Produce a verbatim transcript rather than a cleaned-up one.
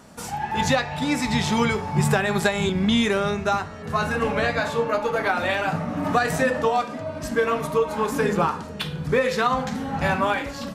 E dia quinze de julho estaremos aí em Miranda, fazendo um mega show pra toda a galera. Vai ser top, esperamos todos vocês lá. Beijão, é nóis!